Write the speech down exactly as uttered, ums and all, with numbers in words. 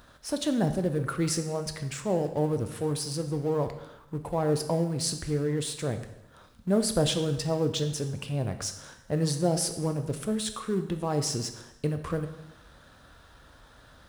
Such a method of increasing one's control over the forces of the world requires only superior strength, no special intelligence in mechanics, and is thus one of the first crude devices in a primitive